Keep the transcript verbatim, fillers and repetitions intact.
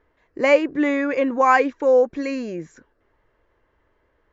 Lay blue in Y four, please.